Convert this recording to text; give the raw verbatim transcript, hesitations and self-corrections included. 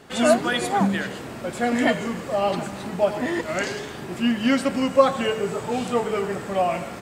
Just place with here. A ten liter blue, um, blue bucket, alright? If you use the blue bucket, there's a hose over there we're going to put on.